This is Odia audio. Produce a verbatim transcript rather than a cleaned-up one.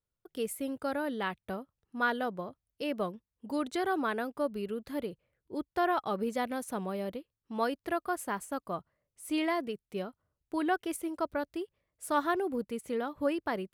ପୁଲକେଶୀଙ୍କର ଲାଟ, ମାଲବ ଏବଂ ଗୁର୍ଜରମାନଙ୍କ ବିରୁଦ୍ଧରେ ଉତ୍ତର ଅଭିଯାନ ସମୟରେ ମୈତ୍ରକ ଶାସକ ଶିଳାଦିତ୍ୟ ପୁଲକେଶୀଙ୍କ ପ୍ରତି ସହାନୁଭୂତିଶୀଳ ହୋଇପାରିଥିଲେ ।